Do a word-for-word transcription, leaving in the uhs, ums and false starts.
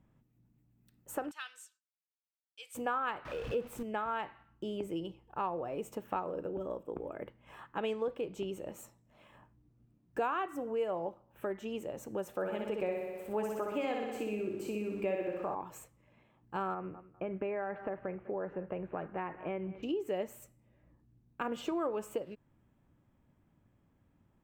sometimes it's not, it's not easy always to follow the will of the Lord. I mean, look at Jesus. God's will for Jesus was for him to go, was for him to, to go to the cross, um, and bear our suffering for us and things like that. And Jesus, I'm sure, was sitting